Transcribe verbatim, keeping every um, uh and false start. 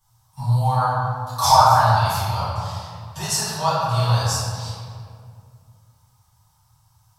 more car-friendly, if you will. This is what the deal is.